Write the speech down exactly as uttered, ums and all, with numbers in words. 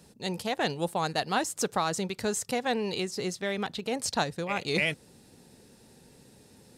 And Kevin will find that most surprising because Kevin is, is very much against tofu, aren't you? And